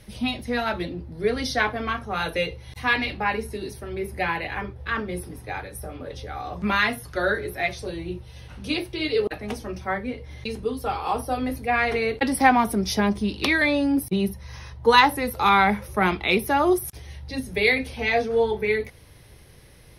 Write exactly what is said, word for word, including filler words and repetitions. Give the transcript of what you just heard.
Can't tell, I've been really shopping my closet. High neck bodysuits from Missguided. I'm, I miss Missguided so much, y'all. My skirt is actually gifted. It was, I think it's from Target. These boots are also Missguided. I just have on some chunky earrings. These glasses are from ASOS. Just very casual, very